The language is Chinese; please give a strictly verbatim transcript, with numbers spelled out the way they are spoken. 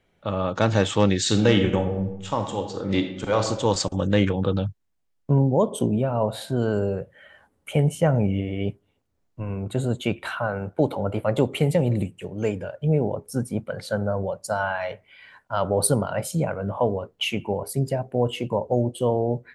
呃，刚才说你是内容创作者，你主要是做什么内容的呢？嗯，我主要是偏向于，嗯，就是去看不同的地方，就偏向于旅游类的。因为我自己本身呢，我在啊、我是马来西亚人，然后我去过新加坡，去过欧洲，